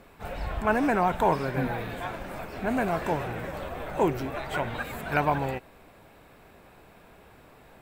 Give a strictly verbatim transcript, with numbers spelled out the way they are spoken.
Ma nemmeno a correre, nemmeno a correre. Oggi, insomma, eravamo